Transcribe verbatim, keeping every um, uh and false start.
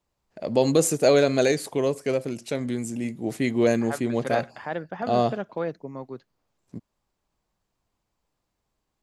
بنبسط قوي لما الاقي سكورات كده في الشامبيونز ليج وفي جوان وفي حابب متعة. الفرق حابب بحابب اه الفرق القوية تكون موجودة.